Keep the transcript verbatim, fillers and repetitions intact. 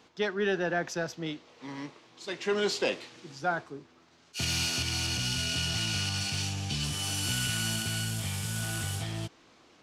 Get rid of that excess meat. Mm-hmm. It's like trimming a steak. Exactly.